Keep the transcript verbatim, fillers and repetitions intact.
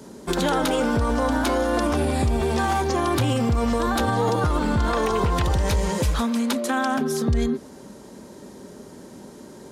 How many times, so many